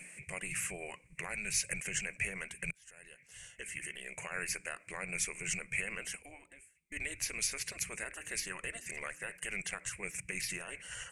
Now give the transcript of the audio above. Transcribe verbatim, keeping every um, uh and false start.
body for blindness and vision impairment in Australia. If you have any inquiries about blindness or vision impairment, or if you need some assistance with advocacy or anything like that, get in touch with B C A.